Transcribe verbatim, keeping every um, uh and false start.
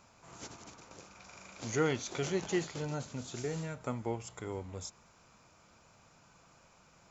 джой скажи численность населения тамбовской области